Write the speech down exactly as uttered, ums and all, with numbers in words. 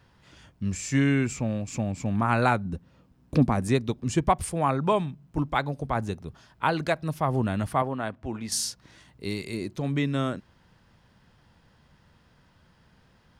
Monsieur son son son malade compas direct donc monsieur pas font album pour pas gon compas direct. Al gat dans Favona, dans Favona police et, et tomber dans